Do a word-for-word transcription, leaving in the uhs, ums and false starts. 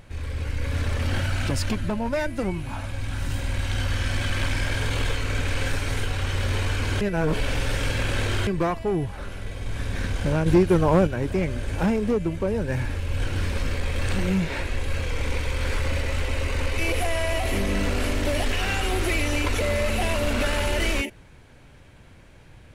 Just keep the momentum. Yun ah, yung Baku na nandito noon, I think. Ah, hindi, doon pa yun eh. Okay.